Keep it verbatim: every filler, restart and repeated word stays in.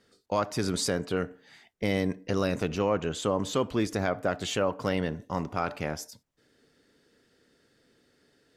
Autism Center in Atlanta, Georgia. So I'm so pleased to have Doctor Cheryl Kleiman on the podcast.